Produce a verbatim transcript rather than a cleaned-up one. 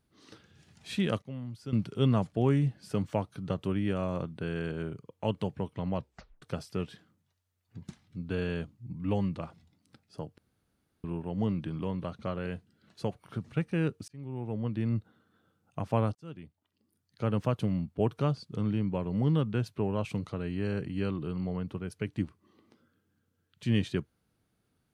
Și acum sunt înapoi să-mi fac datoria de autoproclamat caster de Londra sau român din Londra care, sau cred că singurul român din afara țării, care îmi face un podcast în limba română despre orașul în care e el în momentul respectiv. Cine știe,